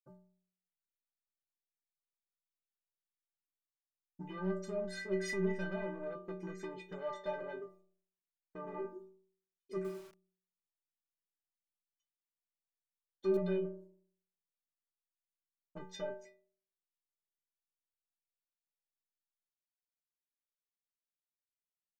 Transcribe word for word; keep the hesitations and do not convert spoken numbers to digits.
Game of thrones एक series है ना, वो बहुत पतली सीरीज है हॉटस्टार वाली। तो एक तो उधर अच्छा अच्छा